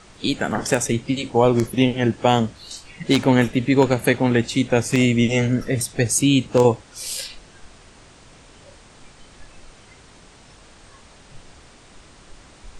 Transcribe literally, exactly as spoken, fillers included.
no sé, aceitico o algo y fríen el pan. Y con el típico café con lechita así, bien espesito.